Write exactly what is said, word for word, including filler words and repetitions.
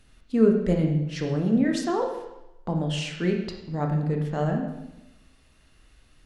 You have been enjoying yourself?" almost shrieked Robin Goodfellow.